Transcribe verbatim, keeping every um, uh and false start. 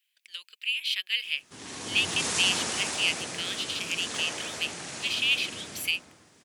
लोकप्रिय शगल है, लेकिन देश भर के अधिकांश शहरी केंद्रों में, विशेष रूप से